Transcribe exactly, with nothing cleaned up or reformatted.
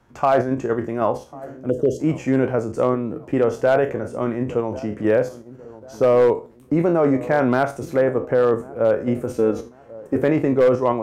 ties into everything else. And of course, each unit has its own pedostatic and its own internal G P S. So even though you can master slave a pair of uh, ephyses, if anything goes wrong